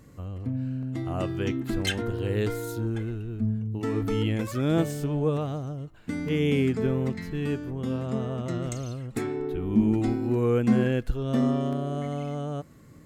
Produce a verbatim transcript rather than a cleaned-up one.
Avec tendresse, reviens un soir et dans tes bras tout renaîtra.